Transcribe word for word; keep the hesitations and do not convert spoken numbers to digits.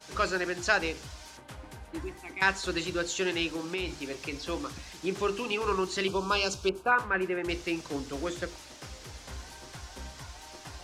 cosa ne pensate di questa cazzo di situazione nei commenti, perché insomma gli infortuni uno non se li può mai aspettare, ma li deve mettere in conto. Questo è